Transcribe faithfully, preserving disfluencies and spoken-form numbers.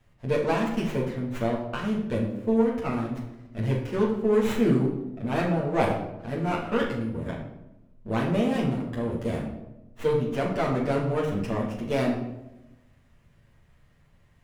And at last he said to himself, I have been four times, and have killed four Sioux, and I am all right. I am not hurt anywhere. Why may I not go again? So he jumped on the gun horse and charged again.